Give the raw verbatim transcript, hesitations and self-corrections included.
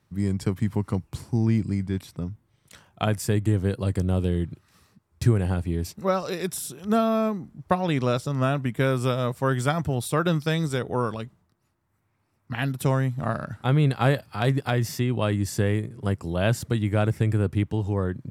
be until people completely ditch them? I'd say give it like another two and a half years. Well, it's no, probably less than that because, uh, for example, certain things that were like mandatory are. I mean, I, I, I see why you say like less, but you got to think of the people who are